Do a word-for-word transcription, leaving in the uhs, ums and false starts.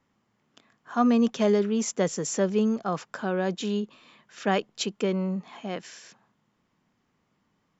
how many calories does a serving of Karaage Fried Chicken have